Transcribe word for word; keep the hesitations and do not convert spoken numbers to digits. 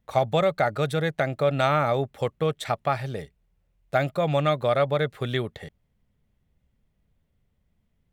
ଖବରକାଗଜରେ ତାଙ୍କ ନାଁ ଆଉ ଫୋଟୋ ଛାପା ହେଲେ, ତାଙ୍କ ମନ ଗରବରେ ଫୁଲିଉଠେ ।